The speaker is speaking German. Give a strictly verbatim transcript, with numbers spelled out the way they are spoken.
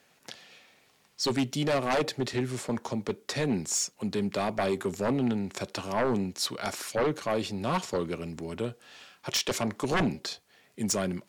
Sowie Dienereit mit Hilfe von Kompetenz und dem dabei gewonnenen Vertrauen zu erfolgreichen Nachfolgerinnen wurde, hat Stefan Grund in seinem